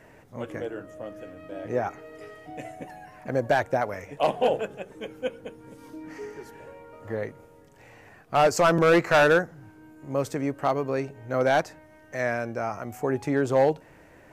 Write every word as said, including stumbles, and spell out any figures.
Much okay. better in front than in back. Yeah. I meant back that way. Oh. Great. Uh, so I'm Murray Carter. Most of you probably know that. And uh, I'm forty-two years old.